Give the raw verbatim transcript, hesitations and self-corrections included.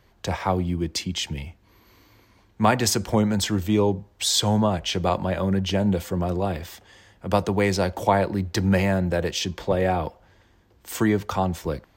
to how you would teach me. My disappointments reveal so much about my own agenda for my life, about the ways I quietly demand that it should play out, free of conflict,